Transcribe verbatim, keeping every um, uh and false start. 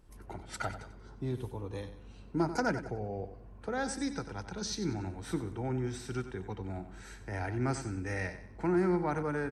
このスカイというところで、まあかなりこう、トライアスリートだったら新しいものをすぐ導入するということも、えー、ありますんで、この辺は我々